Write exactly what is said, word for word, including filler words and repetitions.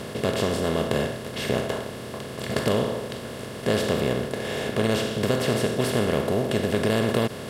patrząc na mapę świata. Kto? Też to wiem. Ponieważ w dwa tysiące ósmym roku, kiedy wygrałem